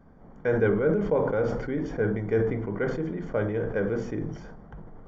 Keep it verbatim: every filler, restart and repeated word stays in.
And the weather forecast tweets have been getting progressively funnier ever since.